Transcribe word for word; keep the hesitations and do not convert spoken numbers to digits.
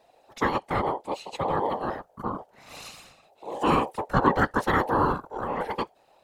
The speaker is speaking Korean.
하겠다는 뜻이 전혀 없는 것 같고, 이게 법을 바꿔서라도 뭘 하겠,